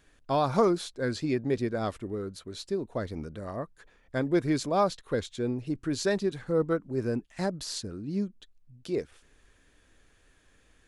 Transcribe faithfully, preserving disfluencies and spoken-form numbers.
Our host, as he admitted afterwards, was still quite in the dark, and with his last question he presented Herbert with an absolute gift.